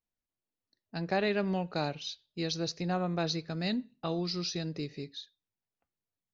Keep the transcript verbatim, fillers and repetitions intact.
Encara eren molt cars i es destinaven bàsicament a usos científics.